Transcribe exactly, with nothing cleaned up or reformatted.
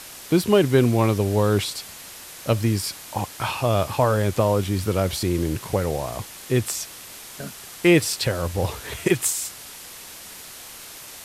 This might have been one of the worst of these uh, horror anthologies that I've seen in quite a while. It's, yeah. it's terrible. It's,